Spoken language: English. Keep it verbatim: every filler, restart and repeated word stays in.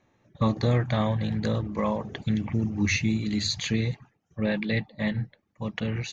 Other towns in the borough include Bushey, Elstree, Radlett and Potters.